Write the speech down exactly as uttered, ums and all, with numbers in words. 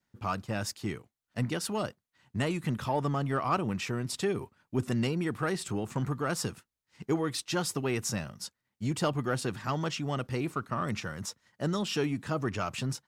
podcast queue. And guess what? Now you can call them on your auto insurance too with the Name Your Price tool from Progressive. It works just the way it sounds. You tell Progressive how much you want to pay for car insurance, and they'll show you coverage options